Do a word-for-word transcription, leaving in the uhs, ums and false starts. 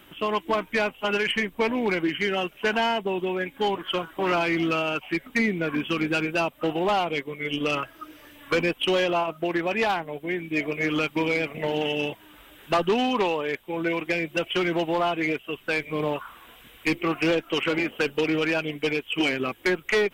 Sono qua in piazza delle Cinque Lune, vicino al Senato, dove è in corso ancora il sit-in di solidarietà popolare con il Venezuela bolivariano, quindi con il governo Maduro e con le organizzazioni popolari che sostengono il progetto chavista e bolivariano in Venezuela. Perché